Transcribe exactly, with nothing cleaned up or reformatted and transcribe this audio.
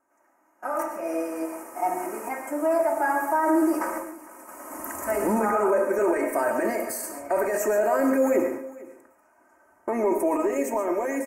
Okay, and we have to wait about five minutes. So mm, we've got to wait. We've got to wait five minutes. Have a guess where I'm going? I'm going for one of these while I'm waiting.